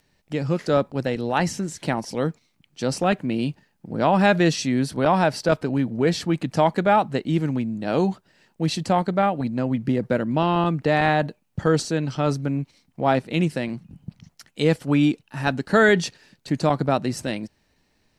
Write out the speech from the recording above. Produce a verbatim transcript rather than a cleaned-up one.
get hooked up with a licensed counselor, just like me. We all have issues. We all have stuff that we wish we could talk about, that even we know we should talk about. We know we'd be a better mom, dad, person, husband, wife, anything, if we have the courage to talk about these things.